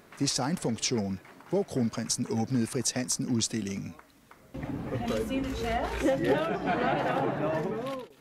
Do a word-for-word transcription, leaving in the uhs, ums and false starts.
designfunktion, hvor kronprinsen åbnede Fritz Hansen-udstillingen.